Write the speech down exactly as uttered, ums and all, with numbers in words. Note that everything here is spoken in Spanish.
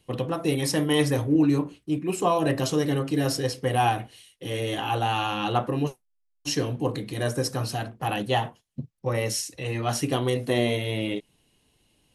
Puerto en ese mes de julio, incluso ahora, en caso de que no quieras esperar eh, a la, a la promoción porque quieras descansar para allá, pues eh, básicamente.